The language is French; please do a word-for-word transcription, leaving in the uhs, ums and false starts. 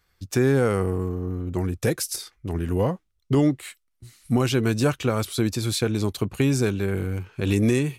euh, dans les textes, dans les lois. Donc, moi, j'aime à dire que la responsabilité sociale des entreprises, elle, elle est née